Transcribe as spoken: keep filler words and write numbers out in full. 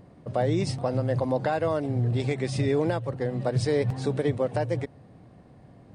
País, cuando me convocaron dije que sí de una porque me parece súper importante que